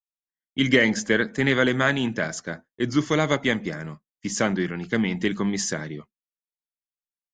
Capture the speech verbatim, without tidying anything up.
Il gangster teneva le mani in tasca e zufolava pian piano, fissando ironicamente il commissario.